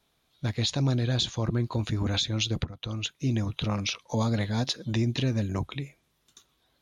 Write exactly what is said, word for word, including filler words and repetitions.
D'aquesta manera es formen configuracions de protons i neutrons o agregats dintre del nucli.